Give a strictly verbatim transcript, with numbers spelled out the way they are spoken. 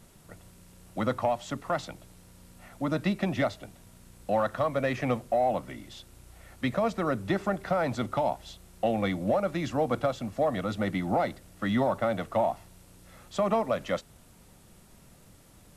with a cough suppressant, with a decongestant, or a combination of all of these. Because there are different kinds of coughs, only one of these Robitussin formulas may be right for your kind of cough. So don't let just